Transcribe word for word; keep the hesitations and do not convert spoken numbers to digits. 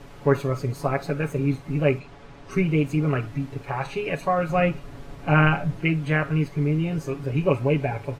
of course, Wrestling Slack said this, that he's, he, like, predates even, like, Beat Takashi as far as, like, uh, big Japanese comedians. So, so he goes way back. Like,